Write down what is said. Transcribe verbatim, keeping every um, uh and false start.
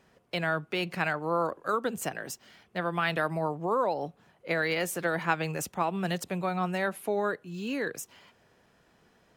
in our big kind of rural, urban centers, never mind our more rural areas that are having this problem, and it's been going on there for years.